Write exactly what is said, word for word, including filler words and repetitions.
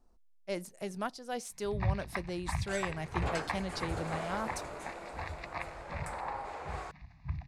as as much as I still want it for these three, and I think they can achieve, and they are. T-